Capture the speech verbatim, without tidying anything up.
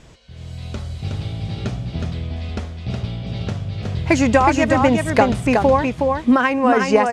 Has your dog, Has your ever, dog been ever been skunked before? before? Mine was, Mine yes. Was